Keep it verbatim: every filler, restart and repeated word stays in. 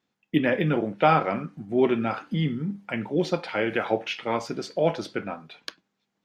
In Erinnerung daran wurde nach ihm ein großer Teil der Hauptstraße des Ortes benannt.